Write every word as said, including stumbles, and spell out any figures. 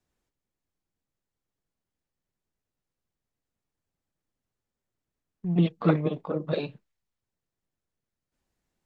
बिल्कुल बिल्कुल भाई।